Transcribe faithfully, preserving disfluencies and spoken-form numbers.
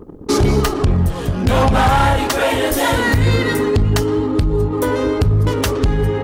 Nobody greater than you.